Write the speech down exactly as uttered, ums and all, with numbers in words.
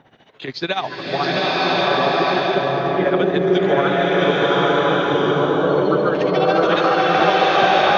Kicks it out. Wide. Gavin into the corner.